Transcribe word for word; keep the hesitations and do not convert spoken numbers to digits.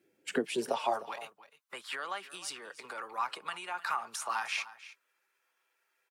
Subscription's the hard way. Make your life easier and go to rocketmoney dot com slash